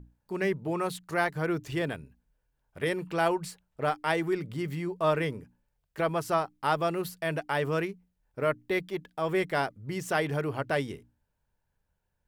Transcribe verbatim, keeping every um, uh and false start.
कुनै बोनस ट्र्याकहरू थिएनन्, rain clouds raw I will give you a ring क्रमशः आबनुस end ivory raw take it अवेका B साइडहरू हटाइए।